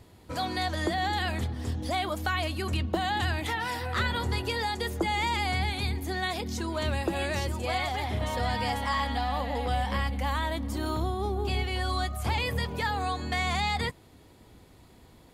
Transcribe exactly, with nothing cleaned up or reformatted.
Don't never learn. Play with fire, you get burned. I don't think you'll understand till I hit you where it hurts, yeah. So I guess I know what I gotta do. Give you a taste of your romance.